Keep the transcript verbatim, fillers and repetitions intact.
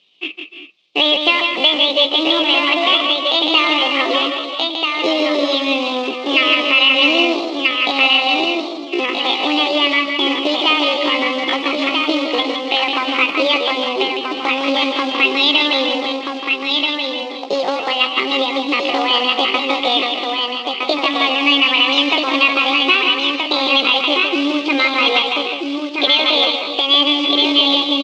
De hecho, desde que tengo memoria, es la oreja. Y nada, para mí, nada, para mí, no sé, una vida más sencilla y con cosas más simples, pero compartida con, con un buen compañero y, compañero y, y o con la familia misma, pero bueno, en este caso que, que estamos hablando de enamoramiento con una pareja, eh, me parece mucho más valioso. Creo que tener una vida